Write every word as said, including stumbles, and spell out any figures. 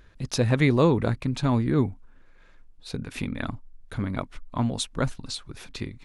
"It's a heavy load, I can tell you," said the female, coming up almost breathless with fatigue.